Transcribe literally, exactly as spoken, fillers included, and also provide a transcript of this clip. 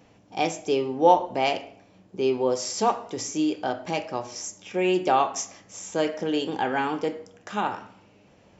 as they walked back they were shocked to see a pack of stray dogs circling around the car